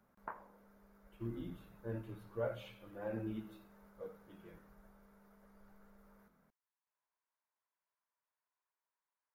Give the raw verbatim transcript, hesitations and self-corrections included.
To eat and to scratch a man need but begin.